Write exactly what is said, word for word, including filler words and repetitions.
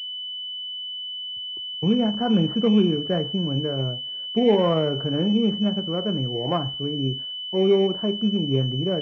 对呀，他每次都会有在新闻的，不过可能因为现在他主要在美国嘛，所以欧洲它毕竟远离了。